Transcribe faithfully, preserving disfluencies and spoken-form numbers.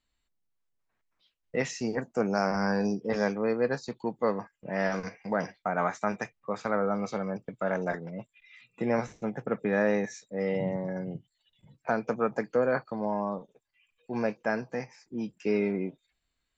Es cierto, la, el, el aloe vera se ocupa, eh, bueno, para bastantes cosas, la verdad, no solamente para el acné. Tiene bastantes propiedades, eh, tanto protectoras como humectantes y que